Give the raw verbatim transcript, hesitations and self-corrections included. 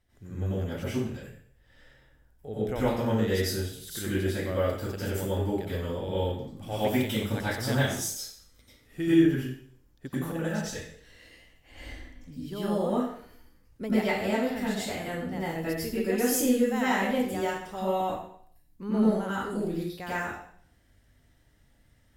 många personer. Och pratar man med dig så skulle du säkert bara ta upp telefonboken och, och ha vilken kontakt som helst. Hur, hur kommer det här sig? Ja, men jag är väl kanske en nätverksbyggare. Jag ser ju värdet i att ha många olika